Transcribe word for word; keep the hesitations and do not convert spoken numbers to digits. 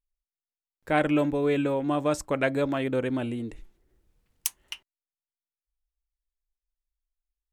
Kar lombo welo ma Vasco da Gama yudore Malindi.